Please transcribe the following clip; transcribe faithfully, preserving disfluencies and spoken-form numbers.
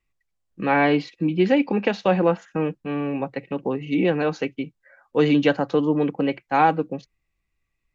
Mas me diz aí como que é a sua relação com a tecnologia, né? Eu sei que hoje em dia está todo mundo conectado,